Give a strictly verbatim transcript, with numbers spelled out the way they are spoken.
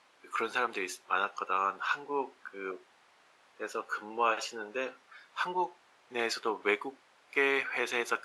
그런 사람들이 많았거든. 한국에서 근무하시는데 한국 내에서도 외국계 회사에서